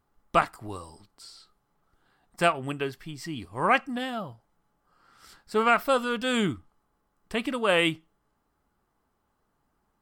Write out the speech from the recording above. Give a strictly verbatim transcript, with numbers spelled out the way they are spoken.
Backworlds. It's out on Windows P C right now. So without further ado, take it away.